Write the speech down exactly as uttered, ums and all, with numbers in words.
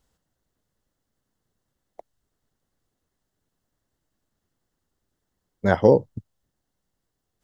Ajo.